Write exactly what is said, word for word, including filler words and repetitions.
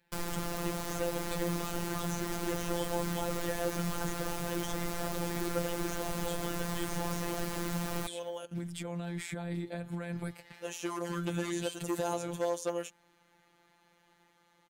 With John O'Shea at Randwick. The short order division at the two thousand twelve Summer